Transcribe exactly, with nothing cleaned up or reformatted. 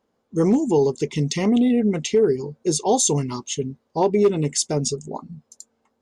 Removal of the contaminated material is also an option, albeit an expensive one.